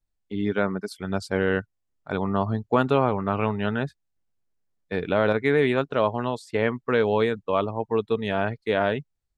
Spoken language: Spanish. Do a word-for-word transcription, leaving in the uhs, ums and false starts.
y realmente suelen hacer algunos encuentros, algunas reuniones. Eh, la verdad que debido al trabajo no siempre voy en todas las oportunidades que hay,